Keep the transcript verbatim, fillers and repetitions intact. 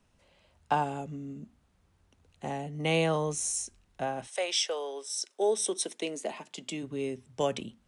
um, uh, nails, uh, facials, all sorts of things that have to do with body.